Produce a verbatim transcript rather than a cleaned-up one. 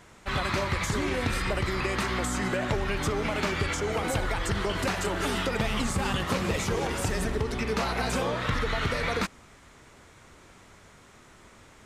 세상의 모든 길을 막아줘.